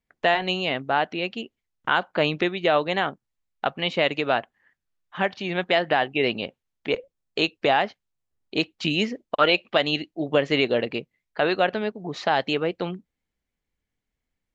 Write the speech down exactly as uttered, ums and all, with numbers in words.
तय नहीं है। बात यह है कि आप कहीं पे भी जाओगे ना, अपने शहर के बाहर, हर चीज में प्याज डाल के देंगे। प्या- एक प्याज, एक चीज और एक पनीर ऊपर से रगड़ के। कभी कभार तो मेरे को गुस्सा आती है भाई, तुम